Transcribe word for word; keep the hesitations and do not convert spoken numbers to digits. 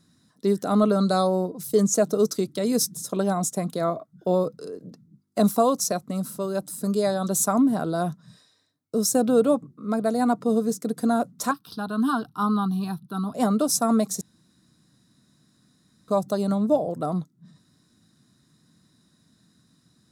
Det är ett annorlunda och fint sätt att uttrycka just tolerans, tänker jag. Och en förutsättning för ett fungerande samhälle. Hur ser du då, Magdalena, på hur vi skulle kunna tackla den här annanheten och ändå samexistera inom vården?